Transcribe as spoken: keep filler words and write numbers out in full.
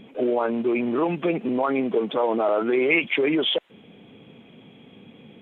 Cuando irrumpen no han encontrado nada. De hecho, ellos